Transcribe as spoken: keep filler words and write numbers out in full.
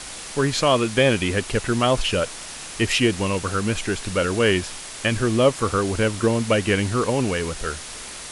for he saw that Vanity had kept her mouth shut, if she had won over her mistress to better ways, and her love for her would have grown by getting her own way with her.